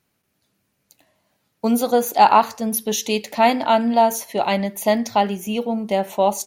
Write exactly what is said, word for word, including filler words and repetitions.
Unseres Erachtens besteht kein Anlass für eine Zentralisierung der Forstwirtschaft.